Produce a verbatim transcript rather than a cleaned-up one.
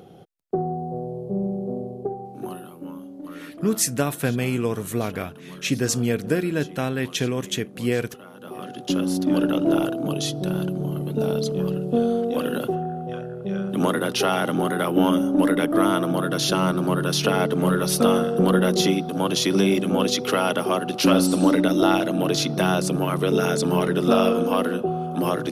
Nu-ți da femeilor vlaga și dezmierdările tale celor ce pierd. The more that I try, the more that I want. The more that I grind, the more that I shine. The more that I strive, the more that I stunt. The more that I cheat, the more that she lead. The more that she cry, the harder to trust. The more that I lie, the more that she dies. The more I realize I'm harder to love. I'm harder to, I'm harder to